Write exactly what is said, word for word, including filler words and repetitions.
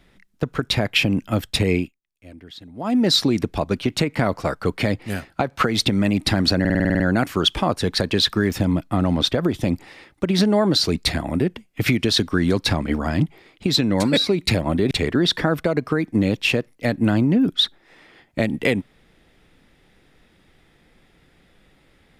the protection of Tay Anderson. Why mislead the public? You take Kyle Clark, okay? Yeah. I've praised him many times on air, not for his politics. I disagree with him on almost everything, but he's enormously talented. If you disagree, you'll tell me, Ryan. He's enormously talented. Tater has carved out a great niche at, at Nine News. And, and